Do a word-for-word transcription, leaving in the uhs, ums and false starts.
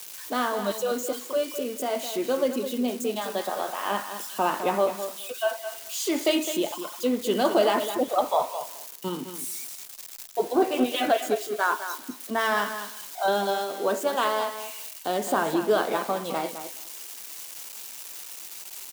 那我们就先规定在十个问题之内尽量的找到答案，好吧？然后这个是非题啊，就是只能回答是和否。嗯，我不会给你任何提示的。那呃，我先来呃想一个，然后你来。